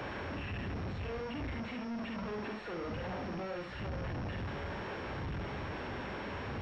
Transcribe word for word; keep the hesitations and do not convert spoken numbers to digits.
Soldier continued to hold the sword at the boy's throat.